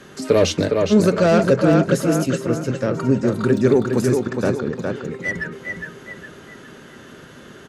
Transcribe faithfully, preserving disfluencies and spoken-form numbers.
Страшная. Страшная. Музыка, Музыка, которую не посвистишь просто так, выйдя в гардероб после спектакля.